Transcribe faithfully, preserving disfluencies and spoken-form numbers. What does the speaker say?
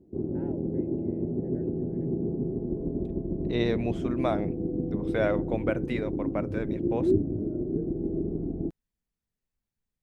Ah, ok. ¿Qué, qué religión eres tú? Eh, musulmán, o sea, convertido por parte de mi esposa.